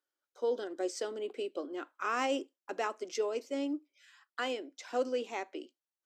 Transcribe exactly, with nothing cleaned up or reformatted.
pulled on by so many people. Now, I, about the joy thing, I am totally happy